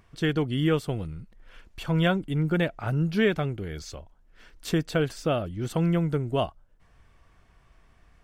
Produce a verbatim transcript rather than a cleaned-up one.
제독 이여송은 평양 인근의 안주의 당도에서 채찰사 유성룡 등과